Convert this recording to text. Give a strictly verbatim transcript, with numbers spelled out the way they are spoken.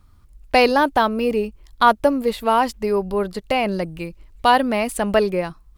ਪਹਿਲਾਂ ਤਾਂ ਮੇਰੇ ਆਤਮ-ਵਿਸ਼ਵਾਸ ਦਿਓ ਬੁਰਜ ਢਹਿਣ ਲੱਗੇ, ਪਰ ਮੈਂ ਸੰਭਲ ਗਿਆ.